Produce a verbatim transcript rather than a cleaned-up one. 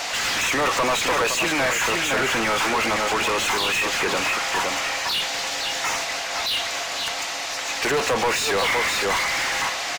Семерка настолько сильная, что абсолютно невозможно пользоваться велосипедом. Трет обо все, обо все.